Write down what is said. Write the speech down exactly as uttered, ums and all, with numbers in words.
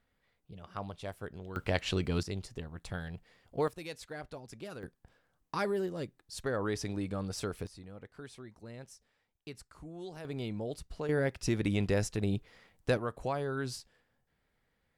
you know, how much effort and work actually goes into their return, or if they get scrapped altogether. I really like Sparrow Racing League on the surface. You know, at a cursory glance, it's cool having a multiplayer activity in Destiny that requires